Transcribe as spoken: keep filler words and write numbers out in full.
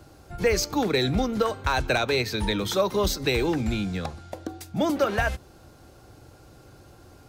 Descubre el mundo a través de los ojos de un niño. Mundo Lat